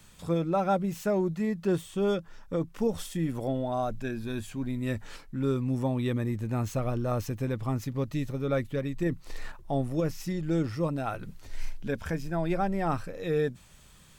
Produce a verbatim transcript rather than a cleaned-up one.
l'Arabie Saoudite se poursuivront, a souligné le mouvement yéménite d'Ansarallah. C'était les principaux titres de l'actualité. En voici le journal. Le président iranien est